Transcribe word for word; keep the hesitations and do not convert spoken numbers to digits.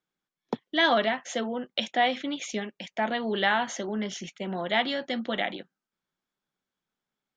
La hora, según esta definición, está regulada según el sistema horario temporario.